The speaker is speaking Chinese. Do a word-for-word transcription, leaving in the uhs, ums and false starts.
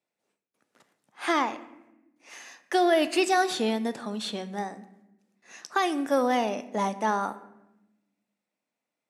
嗨，各位之江学院的同学们，欢迎各位来到